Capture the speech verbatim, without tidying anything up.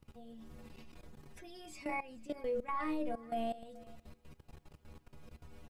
Please hurry, do it right away.